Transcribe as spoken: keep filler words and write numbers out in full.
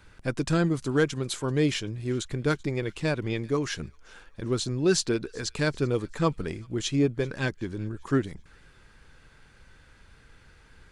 At the time of the regiment's formation, he was conducting an academy in Goshen and was enlisted as captain of a company which he had been active in recruiting.